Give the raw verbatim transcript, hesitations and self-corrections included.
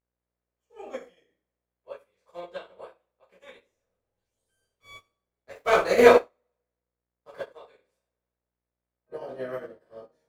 What's wrong with you? What? Calm down, alright? I can do this. Hey, fam, the hell? Okay, I can't do this. Not on your own, I can't.